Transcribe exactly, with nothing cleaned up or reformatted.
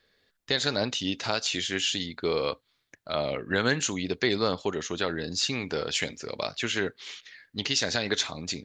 电车难题它其实是一个呃人文主义的悖论，或者说叫人性的选择吧。就是你可以想象一个场景，